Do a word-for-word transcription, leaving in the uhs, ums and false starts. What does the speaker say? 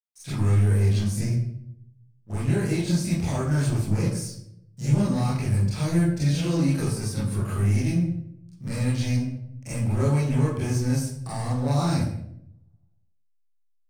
to grow your agency? When your agency partners with Wix, you unlock an entire digital ecosystem for creating, managing, and growing your business online.